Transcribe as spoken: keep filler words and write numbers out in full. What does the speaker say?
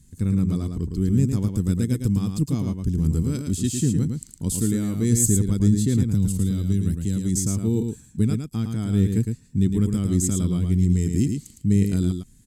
කරන්න බලාපොරොත්තු වෙන්නේ තවත් වැදගත් මාතෘකාවක් පිළිබඳව විශේෂයෙන්ම ඕස්ට්‍රේලියාවේ සිරපදිංචිය නැත්නම් ඕස්ට්‍රේලියාවේ රැකියා වීසා හෝ වෙනත් ආකාරයක නිපුණතා වීසා ලබා ගැනීමේදී මේ